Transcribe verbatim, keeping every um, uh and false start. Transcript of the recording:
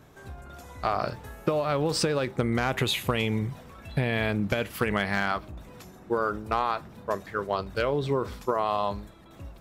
Uh, though I will say, like, the mattress frame and bed frame I have were not from Pier one. Those were from